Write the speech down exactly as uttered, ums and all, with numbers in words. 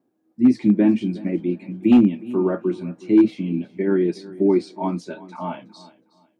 These conventions may be convenient for representation various voice onset times.